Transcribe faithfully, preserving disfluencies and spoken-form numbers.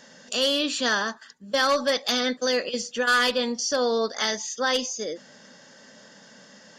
In Asia, velvet antler is dried and sold as slices.